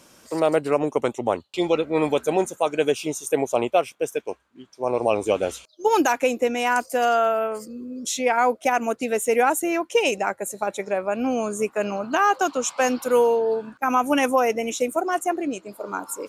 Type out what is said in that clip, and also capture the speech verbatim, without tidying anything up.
Lumea merge la muncă pentru bani. Și în învățământ se fac greve și în sistemul sanitar și peste tot. E ceva normal în ziua de azi. Bun, dacă e întemeiat uh, și au chiar motive serioase, e ok dacă se face grevă. Nu zic că nu. Da, totuși, pentru că am avut nevoie de niște informații, am primit informații.